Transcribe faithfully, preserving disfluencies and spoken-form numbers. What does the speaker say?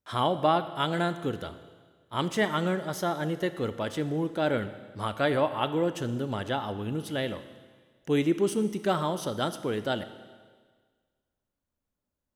हांव बाग आंगणांत करतां. आमचें आंगण आसा आनी तें करपाचें मूळ कारण, म्हाका ह्यो आगळो छंद म्हाज्या आवयनुच लायलो. पयलींपसून तिका हांव सदांच पळयतालें.